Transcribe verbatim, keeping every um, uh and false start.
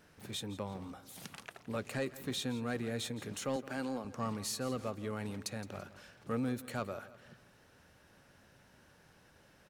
Fission bomb. Locate fission radiation control panel on primary cell above uranium tamper. Remove cover.